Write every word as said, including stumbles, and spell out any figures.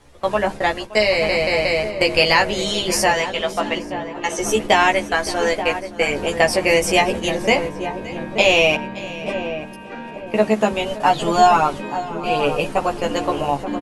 como los trámites de, de que la visa, de que los papeles que van a necesitar en caso de que, de, en caso de que decidas irte. Eh, eh, creo que también ayuda eh, esta cuestión de como